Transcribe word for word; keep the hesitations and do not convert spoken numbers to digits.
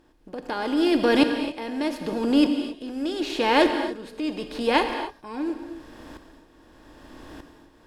बतालियें ब'रें एम एस धोनी इन्नी शैल तंदरुस्ती दिक्खियै अ'ऊं